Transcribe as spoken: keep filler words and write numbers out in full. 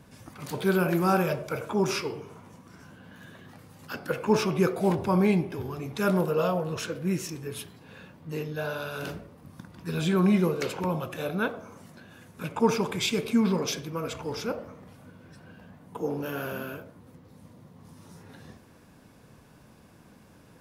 per poter arrivare al percorso, al percorso di accorpamento all'interno dell'aula servizi del, della, dell'asilo nido e della scuola materna, percorso che si è chiuso la settimana scorsa con, eh,